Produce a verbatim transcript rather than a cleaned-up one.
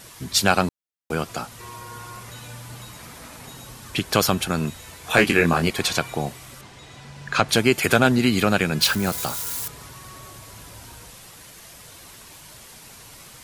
지나간 보였다. 빅터 삼촌은 활기를 많이 되찾았고 갑자기 대단한 일이 일어나려는 참이었다.